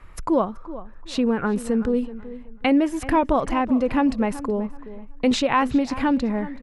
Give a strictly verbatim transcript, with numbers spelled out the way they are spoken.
School, she went on simply, and Missus Carbolt happened to come to my school, and she asked me to come to her.